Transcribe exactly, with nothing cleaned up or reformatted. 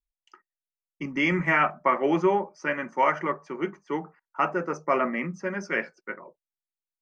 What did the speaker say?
Indem Herr Barroso seinen Vorschlag zurückzog, hat er das Parlament seines Rechts beraubt.